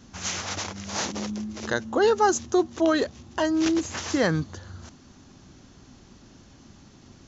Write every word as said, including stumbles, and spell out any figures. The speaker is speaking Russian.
Какой у вас тупой ассистент.